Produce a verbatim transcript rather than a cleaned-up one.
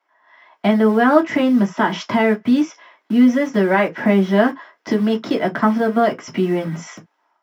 And a well-trained massage therapist uses the right pressure to make it a comfortable experience.